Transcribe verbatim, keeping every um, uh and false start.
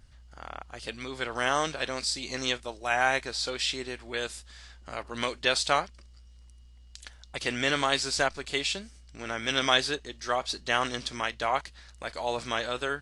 Uh, I can move it around. I don't see any of the lag associated with uh, remote desktop. I can minimize this application. When I minimize it, it drops it down into my dock like all of my other